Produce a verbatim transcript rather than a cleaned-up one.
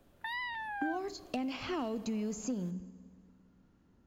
What and how do you sing?